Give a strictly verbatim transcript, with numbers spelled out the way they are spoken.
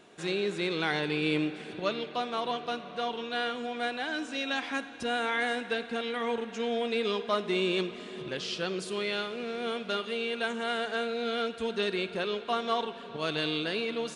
العزيز العليم والقمر قدرناه منازل حتى عاد كالعرجون القديم لا الشمس ينبغي لها أن تدرك القمر ولا الليل